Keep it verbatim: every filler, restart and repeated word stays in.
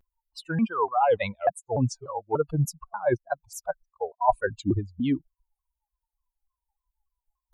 A stranger arriving at Thornsville would have been surprised at the spectacle offered to his view.